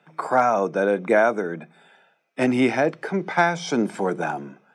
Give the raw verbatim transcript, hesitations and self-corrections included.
crowd that had gathered, and he had compassion for them